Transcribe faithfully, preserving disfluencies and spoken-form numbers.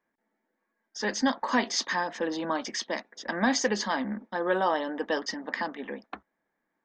So it's not quite as powerful as you might expect, and most of the time I rely on the built-in vocabulary.